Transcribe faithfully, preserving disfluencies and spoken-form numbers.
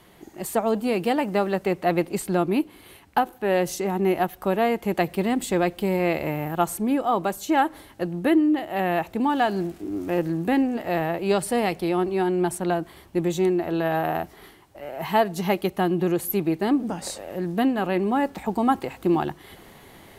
السعودية جالك دولة تابد إسلامي أب يعني أفكارات تتكرم شبكة رسمي أو بس شيء بن احتمال البن ياسية كيان يان مثلا دبجين هر جهة كتان درستي بيتم البن رين مايت حكومات احتماله